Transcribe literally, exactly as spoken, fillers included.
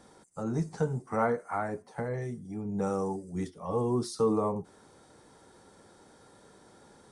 A little bright-eyed tale, you know, with oh so long.